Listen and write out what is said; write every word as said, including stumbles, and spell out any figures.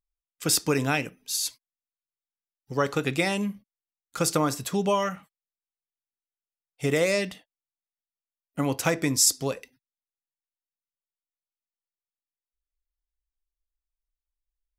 for splitting items. We'll right click again, customize the toolbar, hit add, and we'll type in split.